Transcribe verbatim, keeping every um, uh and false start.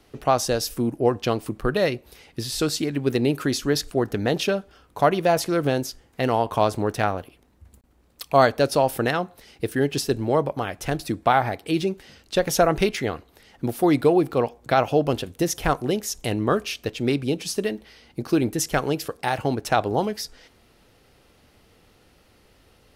processed food or junk food per day is associated with an increased risk for dementia, cardiovascular events, and all-cause mortality. All right, that's all for now. If you're interested in more about my attempts to biohack aging, check us out on Patreon. And before you go, we've got a, got a whole bunch of discount links and merch that you may be interested in, including discount links for at-home metabolomics,